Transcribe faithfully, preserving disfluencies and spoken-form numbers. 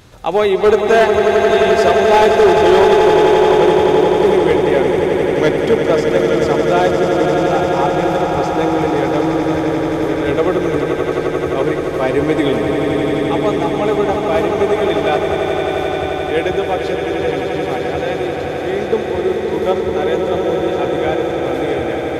അപ്പോൾ ഇവിടുത്തെ ഈ സമുദായത്തെ ഉപയോഗിക്കുന്നത് വോട്ടിന് വേണ്ടിയാണ്. മറ്റു പ്രശ്നങ്ങൾ സമുദായത്തിൽ വരുന്ന ആഭ്യന്തര പ്രശ്നങ്ങളിൽ ഇടപെടുന്നുണ്ട് അവർക്ക് പരിമിതികളുണ്ട്. അപ്പോൾ നമ്മളിവിടെ പരിമിതികളില്ലാത്ത ഇടതുപക്ഷത്തിൻ്റെ അതായത് വീണ്ടും ഒരു തുടർ നരേന്ദ്രമോദി അധികാരത്തിൽ വന്നു കഴിഞ്ഞാൽ